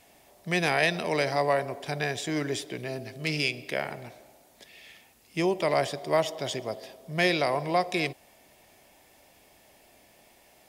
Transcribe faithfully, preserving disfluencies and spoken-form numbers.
Minä en ole havainnut hänen syyllistyneen mihinkään. Juutalaiset vastasivat, meillä on laki.